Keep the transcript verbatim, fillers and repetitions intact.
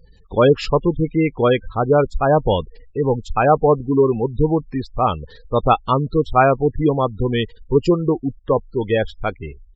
কয়েক শত থেকে কয়েক হাজার ছায়াপথ এবং ছায়াপথগুলোর মধ্যবর্তী স্থান তথা আন্তঃছায়াপথীয় মাধ্যমে প্রচণ্ড উত্তপ্ত গ্যাস থাকে।